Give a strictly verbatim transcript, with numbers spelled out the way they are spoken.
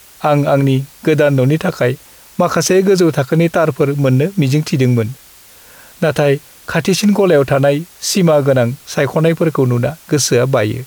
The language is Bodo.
आं आंनि गोदान न'नि थाखाय माखासे गोजौ थाखोनि तारफोर मोन्नो मिजिंथिदोंमोन, नाथाय खाथिसिन गलायाव थानाय सिमा गोनां सायख'नायफोरखौ नुना गोसोआ बायो।